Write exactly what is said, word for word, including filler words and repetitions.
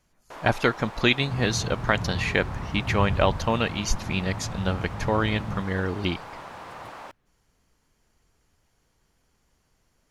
After completing his apprenticeship, he joined Altona East Phoenix in the Victorian Premier League.